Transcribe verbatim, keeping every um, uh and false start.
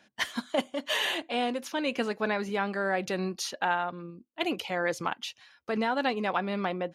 And it's funny because like when I was younger, I didn't, um, I didn't care as much. But now that I, you know, I'm in my mid